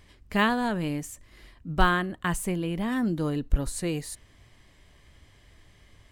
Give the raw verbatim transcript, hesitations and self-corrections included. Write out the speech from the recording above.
cada vez van acelerando el proceso.